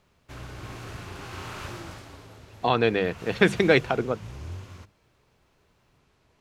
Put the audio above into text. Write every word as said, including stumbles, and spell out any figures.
아 네네. 생각이 다른 것